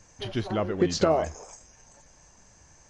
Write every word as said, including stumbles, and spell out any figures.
You just love it when Good you start. die.